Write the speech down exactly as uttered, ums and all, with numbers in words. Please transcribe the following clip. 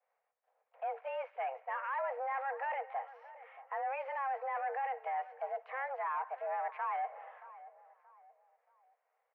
It's these things. Now, I was never good at this. And the reason I was never good at this is it turns out, if you've ever tried it,